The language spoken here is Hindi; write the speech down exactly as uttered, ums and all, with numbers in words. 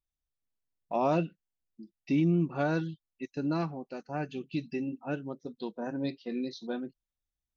और दिन भर इतना होता था जो कि दिन भर मतलब दोपहर में खेलने सुबह में